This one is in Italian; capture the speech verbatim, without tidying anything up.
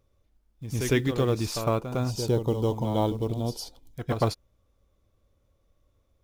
In seguito la disfatta si accordò con l'Albornoz e passò